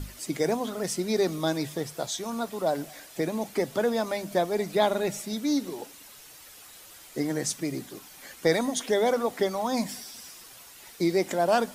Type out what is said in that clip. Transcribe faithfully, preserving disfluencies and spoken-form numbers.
Si queremos recibir en manifestación natural, tenemos que previamente haber ya recibido en el Espíritu. Tenemos que ver lo que no es y declarar